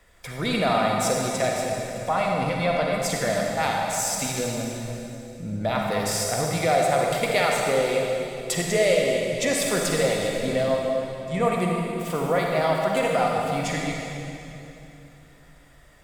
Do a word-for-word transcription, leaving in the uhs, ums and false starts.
three nine sent me a text. Finally, hit me up on Instagram at Stephen Mathis. I hope you guys have a kick-ass day today, just for today, you know? You don't even, for right now, forget about the future. You